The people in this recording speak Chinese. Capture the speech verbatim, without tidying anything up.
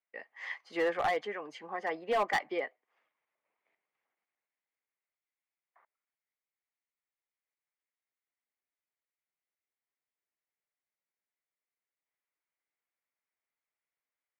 就觉得说，哎，这种情况下一定要改变。